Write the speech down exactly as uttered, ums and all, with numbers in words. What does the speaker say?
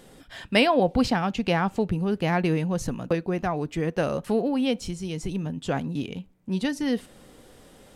没有，我不想要去给他负评或者给他留言或什么，回归到我觉得服务业其实也是一门专业，你就是